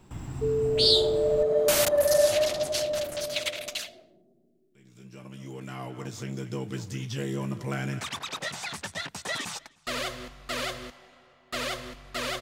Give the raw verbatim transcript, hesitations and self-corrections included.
Ladies and gentlemen, you are now witnessing the dopest D J on the planet.